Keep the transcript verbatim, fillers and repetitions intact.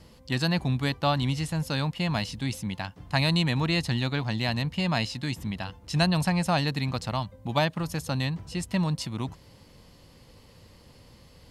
예전에 공부했던 이미지 센서용 피엠아이씨도 있습니다. 당연히 메모리의 전력을 관리하는 피엠아이씨도 있습니다. 지난 영상에서 알려드린 것처럼 모바일 프로세서는 시스템 온 칩으로